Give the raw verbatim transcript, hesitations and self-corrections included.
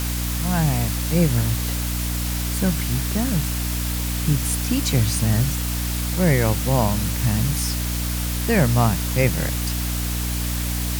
My favorite. So Pete does. Pete's teacher says, "Where your long pants? They're my favorite."